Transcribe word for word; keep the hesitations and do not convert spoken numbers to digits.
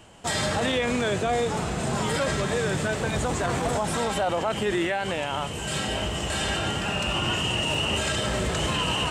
啊，你用就在娱乐国内就在等你宿舍，我宿舍就较贴伫遐尔啊。